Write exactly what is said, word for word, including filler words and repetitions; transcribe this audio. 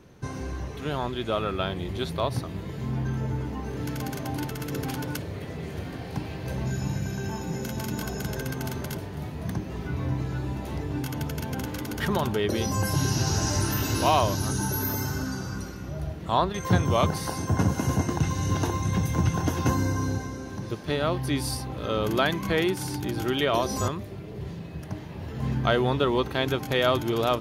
three hundred dollar line is just awesome. Come on, baby. Wow. one hundred ten bucks. The payout is uh, line pays is really awesome. I wonder what kind of payout we'll have